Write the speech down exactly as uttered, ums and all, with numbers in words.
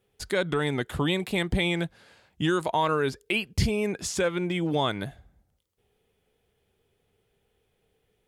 during the Korean campaign. Year of honor is eighteen seventy-one.